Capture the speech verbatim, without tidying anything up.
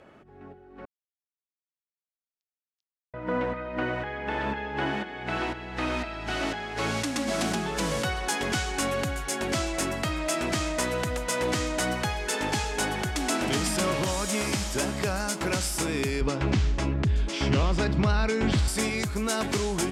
Ти сьогодні така красива, що затьмариш всіх навкруги.